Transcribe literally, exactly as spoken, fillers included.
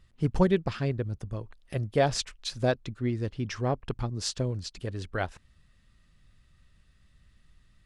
He pointed behind him at the boat, and gasped to that degree that he dropped upon the stones to get his breath.